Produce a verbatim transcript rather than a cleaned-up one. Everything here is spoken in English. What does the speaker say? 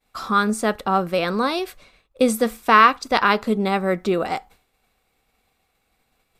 concept of van life is the fact that I could never do it.